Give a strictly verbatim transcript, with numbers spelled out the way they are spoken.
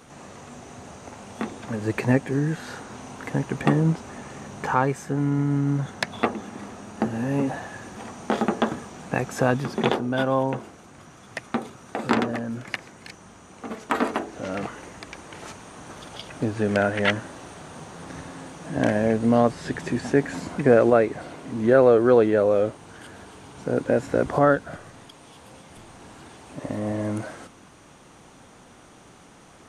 There's the connectors, connector pins, Tyson. Alright. Back side just got the metal. And then so let me zoom out here. Alright, there's the model six two six. Look at that light. Yellow, really yellow. So that's that part. And